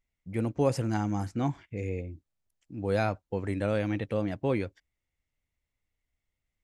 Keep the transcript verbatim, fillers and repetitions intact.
yo no puedo hacer nada más, ¿no? Eh, voy a pues, brindar obviamente todo mi apoyo.